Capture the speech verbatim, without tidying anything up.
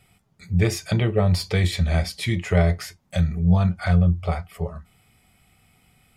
This underground station has two tracks and one island platform.